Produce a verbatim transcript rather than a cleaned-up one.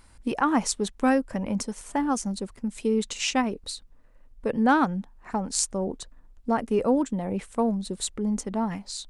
The ice was broken into thousands of confused shapes, but none, Hans thought, like the ordinary forms of splintered ice.